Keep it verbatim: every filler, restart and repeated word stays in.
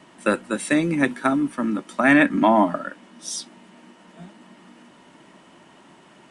that the thing had come from the planet Mars.